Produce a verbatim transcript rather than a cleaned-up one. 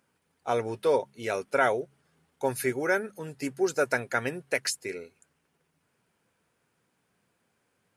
El botó i el trau configuren un tipus de tancament tèxtil.